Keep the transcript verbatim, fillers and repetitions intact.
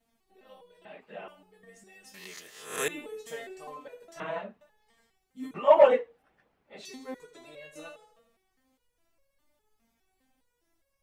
you know, knocked out the business. But anyways, Trent told him at the time, you blowing it. And she put the hands up.